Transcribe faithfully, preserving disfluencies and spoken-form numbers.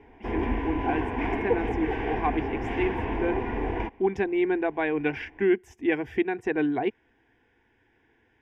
Und als externer C F O habe ich extrem viele Unternehmen dabei unterstützt, ihre finanzielle Leistung